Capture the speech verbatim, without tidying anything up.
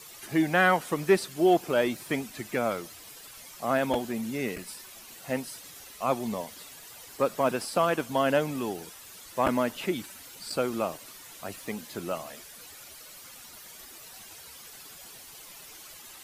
who now from this war play think to go. I am old in years, hence I will not, but by the side of mine own Lord, by my chief so loved, I think to lie.